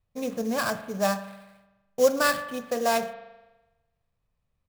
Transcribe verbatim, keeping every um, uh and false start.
Nicht so, ne? Aus dieser Ohnmacht, die vielleicht